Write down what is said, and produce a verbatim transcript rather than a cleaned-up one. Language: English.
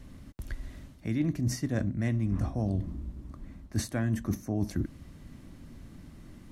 He didn't consider mending the hole. The stones could fall through.